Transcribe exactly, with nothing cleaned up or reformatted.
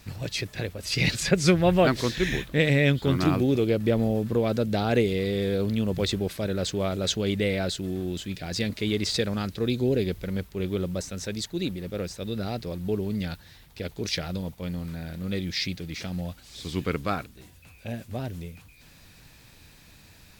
Non accettare pazienza, insomma, poi è un contributo, è un contributo che abbiamo provato a dare e ognuno poi si può fare la sua, la sua idea su, sui casi. Anche ieri sera un altro rigore che per me pure quello abbastanza discutibile, però è stato dato al Bologna che ha accorciato ma poi non, non è riuscito, diciamo. Sto super Vardi. Eh, Vardi.